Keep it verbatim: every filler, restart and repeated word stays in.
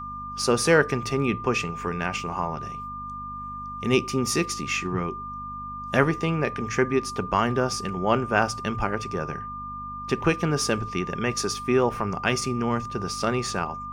So Sarah continued pushing for a national holiday. In eighteen sixty, she wrote, "Everything that contributes to bind us in one vast empire together, to quicken the sympathy that makes us feel from the icy north to the sunny south,